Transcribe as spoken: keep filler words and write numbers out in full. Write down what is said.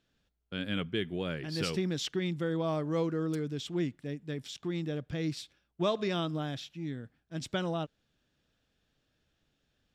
in a big way. And this so, team has screened very well. I wrote earlier this week, they, they've screened at a pace well beyond last year and spent a lot of